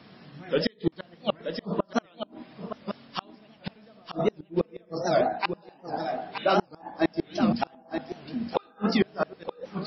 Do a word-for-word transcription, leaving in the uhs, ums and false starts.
ka ce cuta ka ce fasara hausa ya zuwa ya fasara da an ce cuta an ce cuta